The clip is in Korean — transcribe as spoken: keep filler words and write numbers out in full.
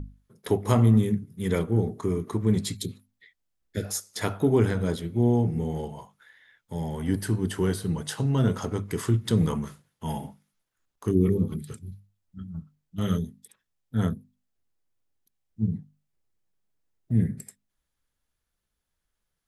도파민이라고 그 그분이 직접 작- 작곡을 해가지고 뭐 어, 유튜브 조회수 뭐 천만을 가볍게 훌쩍 넘은 어 그런 분들. 음, 음, 음, 음, 음.